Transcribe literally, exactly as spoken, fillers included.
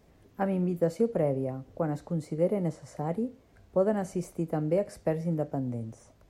Amb invitació prèvia, quan es considere necessari, poden assistir també experts independents.